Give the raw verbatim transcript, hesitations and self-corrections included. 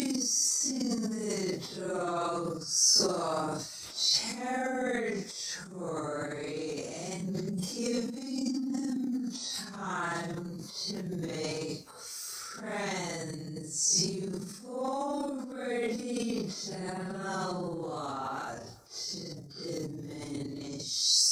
in the dog's soft territory and giving them time to make friends. You've already done a lot to diminish